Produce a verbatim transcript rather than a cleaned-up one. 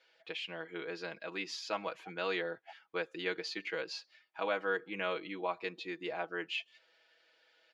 practitioner who isn't at least somewhat familiar with the Yoga Sutras. However, you know, you walk into the average